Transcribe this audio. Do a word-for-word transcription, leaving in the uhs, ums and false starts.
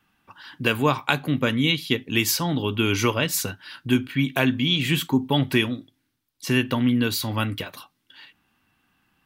d'avoir accompagné les cendres de Jaurès depuis Albi jusqu'au Panthéon. C'était en mille neuf cent vingt-quatre.